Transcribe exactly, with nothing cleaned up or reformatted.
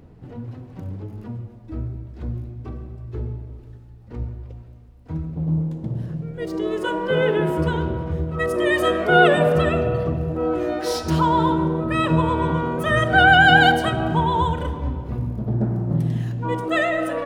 Mit diesen Düften, mit diesen Düften stange unsere Tempor. Mit diesen